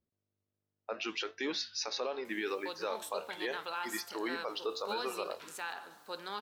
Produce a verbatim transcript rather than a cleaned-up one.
Els objectius se solen individualitzar per client i distribuir pels dotze mesos de l'any.